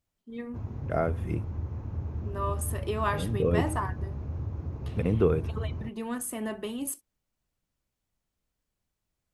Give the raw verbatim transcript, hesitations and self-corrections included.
Viu? Já vi. Nossa, eu acho Bem bem doido. pesada. Bem doido. Eu lembro de uma cena bem